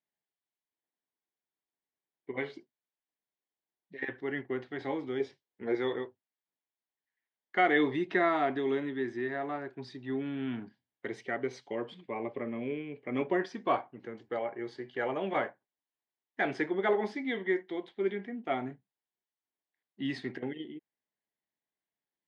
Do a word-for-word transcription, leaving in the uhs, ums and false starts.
Eu acho é, por enquanto foi só os dois, mas eu eu cara, eu vi que a Deolane Bezerra, ela conseguiu um parece que habeas corpus que fala pra não pra não participar, então, tipo, ela eu sei que ela não vai. É, não sei como que ela conseguiu, porque todos poderiam tentar, né. Isso, então e